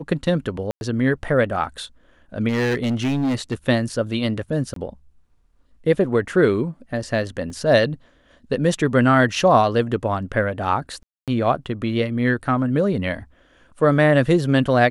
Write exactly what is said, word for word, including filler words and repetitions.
contemptible as a mere paradox, a mere ingenious defense of the indefensible. If it were true, as has been said, that Mister Bernard Shaw lived upon paradox, he ought to be a mere common millionaire, for a man of his mental